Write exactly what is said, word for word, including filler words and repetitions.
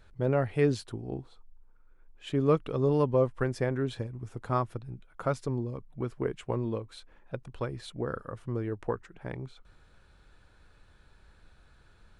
Men are his tools. She looked a little above Prince Andrew's head with the confident, accustomed look with which one looks at the place where a familiar portrait hangs.